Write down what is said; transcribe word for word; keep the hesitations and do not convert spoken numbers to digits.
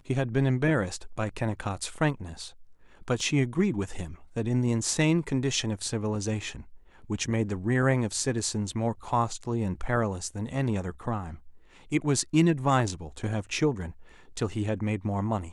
He had been embarrassed by Kennicott's frankness, but she agreed with him that in the insane condition of civilization, which made the rearing of citizens more costly and perilous than any other crime, it was inadvisable to have children till he had made more money.